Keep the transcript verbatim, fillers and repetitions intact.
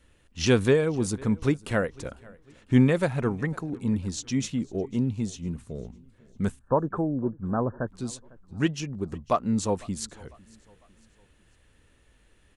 Javert was a complete character, who never had a wrinkle in his duty or in his uniform, methodical with malefactors, rigid with the buttons of his coat.